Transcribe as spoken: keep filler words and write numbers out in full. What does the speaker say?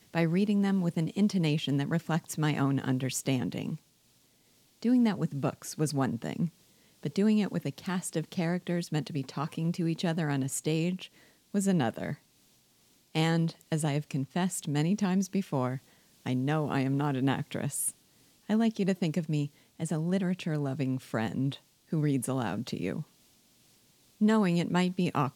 by reading them with an intonation that reflects my own understanding. Doing that with books was one thing, but doing it with a cast of characters meant to be talking to each other on a stage was another. And, as I have confessed many times before, I know I am not an actress. I like you to think of me as a literature-loving friend who reads aloud to you. Knowing it might be awkward